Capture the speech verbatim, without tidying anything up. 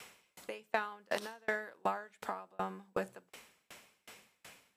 they found another large problem with the